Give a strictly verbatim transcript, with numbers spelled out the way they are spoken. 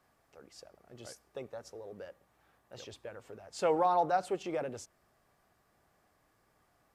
thirty-seven. I just right. think that's a little bit, that's yep. just better for that. So Ronald, that's what you got to decide.